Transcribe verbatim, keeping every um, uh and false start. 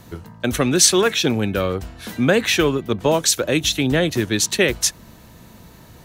And from this selection window, make sure that the box for H D Native is ticked